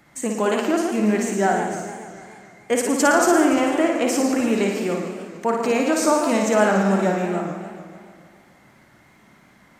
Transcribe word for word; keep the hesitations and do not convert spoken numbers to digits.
en colegios y universidades. Escuchar a un sobreviviente es un privilegio, porque ellos son quienes llevan la memoria viva.